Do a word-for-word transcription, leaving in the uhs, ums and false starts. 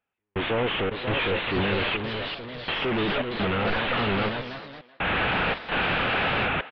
was also interested in absolute monoxide.